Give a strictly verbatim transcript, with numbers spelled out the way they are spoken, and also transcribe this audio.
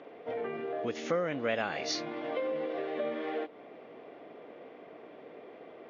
with fur and red eyes.